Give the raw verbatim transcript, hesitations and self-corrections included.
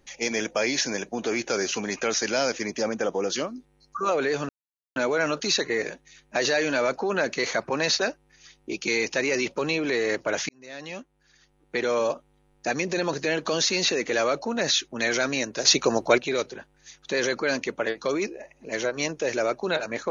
en el país en el punto de vista de suministrársela definitivamente a la población? Probable, es una buena noticia que allá hay una vacuna que es japonesa y que estaría disponible para fin de año, pero también tenemos que tener conciencia de que la vacuna es una herramienta, así como cualquier otra. Ustedes recuerdan que para el COVID la herramienta es la vacuna, la mejor.